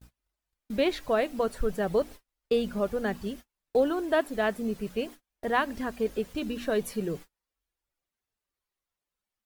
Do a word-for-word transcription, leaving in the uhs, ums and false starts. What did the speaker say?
বেশ কয়েক বছর যাবৎ এই ঘটনাটি ওলন্দাজ রাজনীতিতে রাখঢাকের একটি বিষয় ছিল।